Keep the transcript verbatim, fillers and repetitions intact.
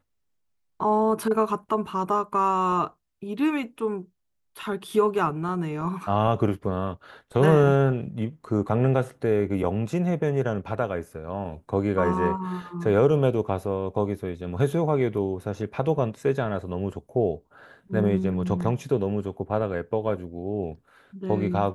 어, 제가 갔던 바다가 이름이 좀 잘 기억이 안 나네요. 아, 그러셨구나. 네. 저는 이, 그 강릉 갔을 때 그 영진해변이라는 바다가 있어요. 거기가 이제 제가 아, 여름에도 가서 거기서 이제 뭐 해수욕하기도 사실 파도가 세지 않아서 너무 좋고, 그다음에 이제 뭐 저 음, 경치도 너무 좋고 바다가 예뻐가지고 거기 네. 가,